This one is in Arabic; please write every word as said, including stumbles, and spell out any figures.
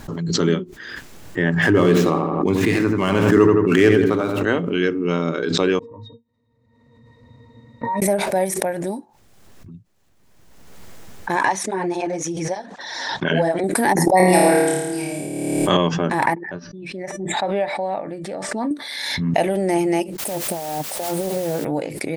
ايطاليا يعني حلو قوي الصراحه. وانت في حتت معينه في اوروبا غير ايطاليا عايز تروحيها غير آه، ايطاليا وفرنسا؟ عايزة اروح باريس برضو. آه، اسمع ان هي لذيذة. يعني وممكن اسبانيا برضو. اه فعلا. آه، انا في ناس من صحابي راحوها اوريدي اصلا، مم. قالوا ان هناك كترافل